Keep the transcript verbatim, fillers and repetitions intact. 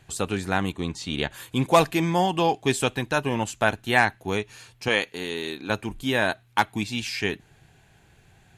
Stato islamico in Siria. In qualche modo questo attentato è uno spartiacque, cioè eh, la Turchia acquisisce